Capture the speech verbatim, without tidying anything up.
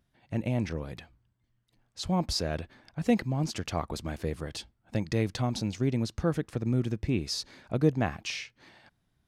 an android. Swamp said, I think Monster Talk was my favorite. I think Dave Thompson's reading was perfect for the mood of the piece. A good match.